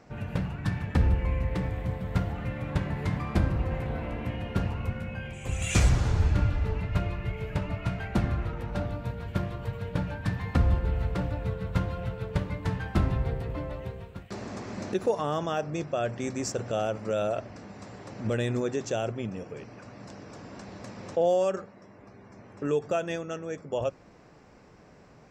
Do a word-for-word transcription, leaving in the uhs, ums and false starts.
देखो आम आदमी पार्टी की सरकार बने नूं अजे चार महीने होए और लोगों ने उन्होंने एक बहुत